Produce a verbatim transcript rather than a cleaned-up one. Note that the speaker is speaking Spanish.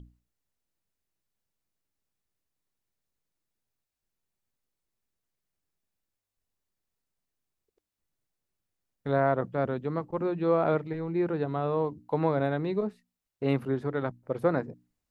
Claro, claro. Yo me acuerdo yo haber leído un libro llamado Cómo ganar amigos e influir sobre las personas.